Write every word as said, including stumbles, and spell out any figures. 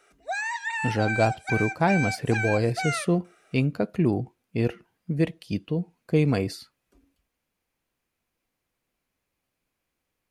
Žagatpurių kaimas ribojasi su Inkaklių ir Virkytų kaimais.